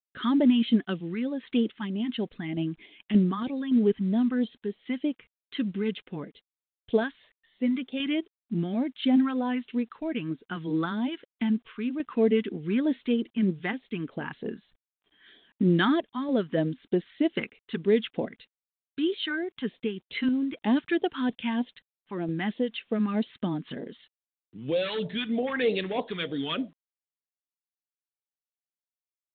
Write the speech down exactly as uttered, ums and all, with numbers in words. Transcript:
combination of real estate financial planning and modeling with numbers specific to Bridgeport, plus syndicated, more generalized recordings of live and pre-recorded real estate investing classes. Not all of them specific to Bridgeport. Be sure to stay tuned after the podcast for a message from our sponsors. Well, good morning and welcome, everyone.